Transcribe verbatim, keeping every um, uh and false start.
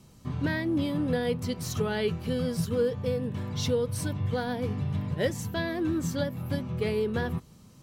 Man United strikers were in short supply as fans left the game after